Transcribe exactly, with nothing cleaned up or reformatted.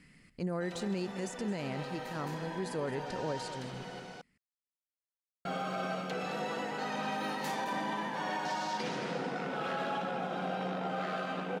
In order to meet this demand, he commonly resorted to oystering.